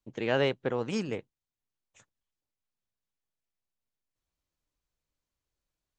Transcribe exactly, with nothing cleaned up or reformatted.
Intriga de, pero dile.